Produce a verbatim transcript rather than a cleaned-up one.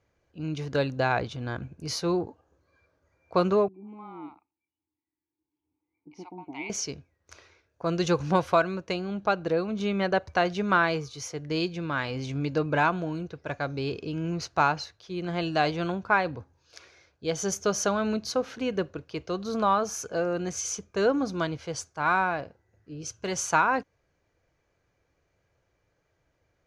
individualidade, né? Isso, quando alguma... Isso acontece quando de alguma forma eu tenho um padrão de me adaptar demais, de ceder demais, de me dobrar muito para caber em um espaço que na realidade eu não caibo. E essa situação é muito sofrida, porque todos nós uh, necessitamos manifestar e expressar